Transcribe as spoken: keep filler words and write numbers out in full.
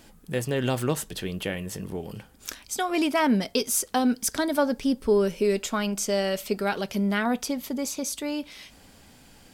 there's no love lost between Jones and Rawn. It's not really them. It's um, it's kind of other people who are trying to figure out like a narrative for this history.